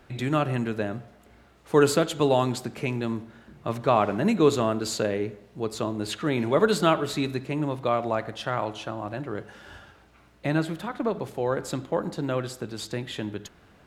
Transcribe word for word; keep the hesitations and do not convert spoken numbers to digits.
Do not hinder them, for to such belongs the kingdom of God. And then he goes on to say what's on the screen. Whoever does not receive the kingdom of God like a child shall not enter it. And as we've talked about before, it's important to notice the distinction between